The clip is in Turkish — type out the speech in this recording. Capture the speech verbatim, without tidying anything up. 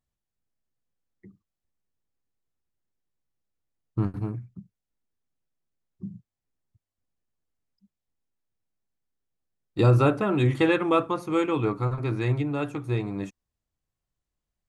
Hı hı. Ya zaten ülkelerin batması böyle oluyor kanka. Zengin daha çok zenginleşiyor.